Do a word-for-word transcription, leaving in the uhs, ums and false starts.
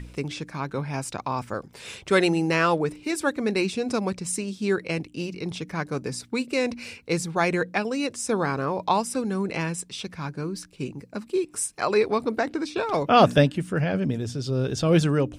things Chicago has to offer. Joining me now with his recommendations on what to see, hear, and eat in Chicago this weekend is writer Elliot Serrano, also known as Chicago's King of Geeks. Elliot, welcome back to the show. Oh, thank you for having me. This is a, it's always a real